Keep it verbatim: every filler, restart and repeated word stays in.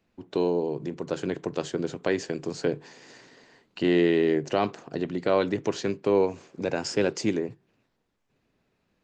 justo de importación y exportación de esos países. Entonces, que Trump haya aplicado el diez por ciento de arancel a Chile